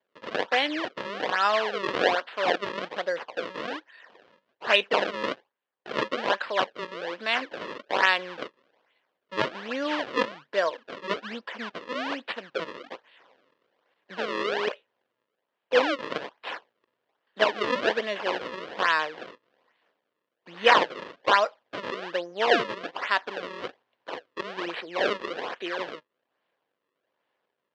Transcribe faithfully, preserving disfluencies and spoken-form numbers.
open. Now we work for each other's open. Typing more collective movement, and you build, you continue to build. The impact that the organization has, yes, out in the world that's happening in these local spheres